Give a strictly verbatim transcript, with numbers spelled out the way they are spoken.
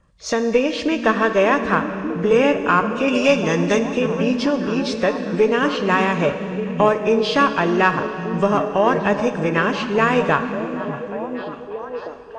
संदेश में कहा गया था, ब्लेयर आपके लिए लंदन के बीचों बीच तक विनाश लाया है और इंशा अल्लाह वह और अधिक विनाश लाएगा।